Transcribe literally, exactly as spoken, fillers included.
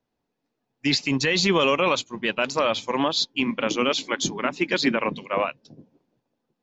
Distingeix i valora les propietats de les formes impressores flexogràfiques i de rotogravat.